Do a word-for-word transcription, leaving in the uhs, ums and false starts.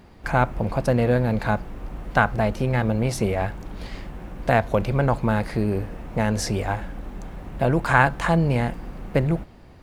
ครับผมเข้าใจในเรื่องนั้นครับตราบใดที่งานมันไม่เสียแต่ผลที่มันออกมาคืองานเสียแล้วลูกค้าท่านเนี้ยเป็นลูก